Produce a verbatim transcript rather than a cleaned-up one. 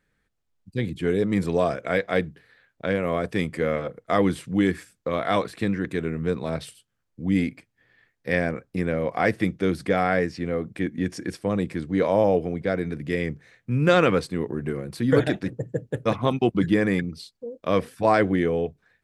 Thank you, Jody. It means a lot. I, I, I you know, I think uh, I was with uh, Alex Kendrick at an event last week, and you know, I think those guys, you know, get, it's it's funny because we all, when we got into the game, none of us knew what we we're doing. So you look at the the humble beginnings of Flywheel,